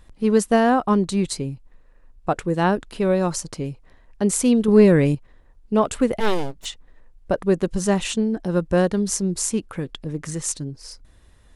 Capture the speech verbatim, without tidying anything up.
He was there on duty, but without curiosity, and seemed weary, not with age, but with the possession of a burdensome secret of existence.